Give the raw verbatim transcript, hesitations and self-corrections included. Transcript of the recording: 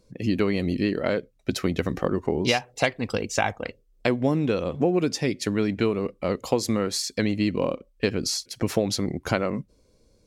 if you're doing M E V, right? Between different protocols. Yeah, technically, exactly. I wonder, what would it take to really build a, a Cosmos M E V bot if it's to perform some kind of